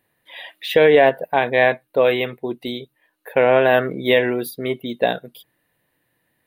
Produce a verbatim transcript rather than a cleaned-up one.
شاید اگر دایم بودی، کارلم یه روز می‌دیدم